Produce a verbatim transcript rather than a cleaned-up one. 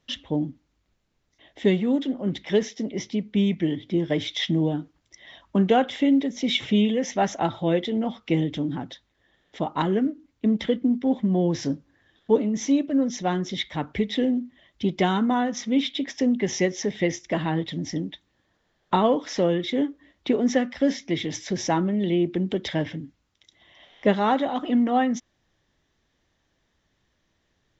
Ursprung. Für Juden und Christen ist die Bibel die Richtschnur. Und dort findet sich vieles, was auch heute noch Geltung hat. Vor allem im dritten Buch Mose, wo in siebenundzwanzig Kapiteln die damals wichtigsten Gesetze festgehalten sind. Auch solche, die unser christliches Zusammenleben betreffen. Gerade auch im Neuen